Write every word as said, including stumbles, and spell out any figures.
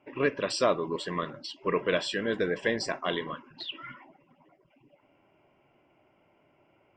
Retrasado dos semanas por operaciones de defensa alemanas.